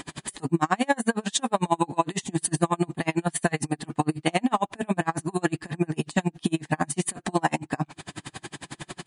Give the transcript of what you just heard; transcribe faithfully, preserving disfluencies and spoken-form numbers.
maja završavamo ovogodišnju sezonu prenosa iz Metropolitena operom Razgovori Karmelićanki Francisa Poulenca.